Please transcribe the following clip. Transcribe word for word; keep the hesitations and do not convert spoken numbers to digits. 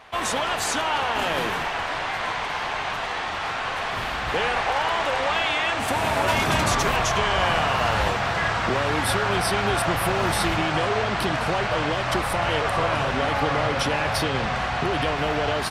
Left side. And all the way in for a Ravens touchdown. Well, we've certainly seen this before, C D. No one can quite electrify a crowd like Lamar Jackson. Really don't know what else